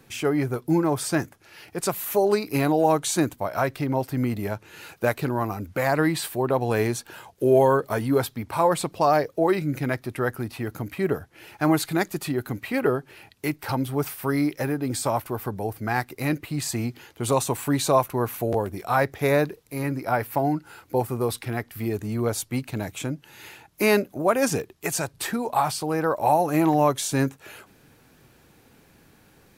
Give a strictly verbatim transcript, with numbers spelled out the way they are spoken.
show you the Uno synth. It's a fully analog synth by I K Multimedia that can run on batteries, four double A's, or a U S B power supply, or you can connect it directly to your computer. And when it's connected to your computer, it comes with free editing software for both Mac and P C. There's also free software for the iPad and the iPhone. Both of those connect via the U S B connection. And what is it? It's a two oscillator, all analog synth